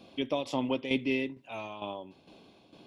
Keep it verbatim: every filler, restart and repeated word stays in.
Your thoughts on what they did? Um,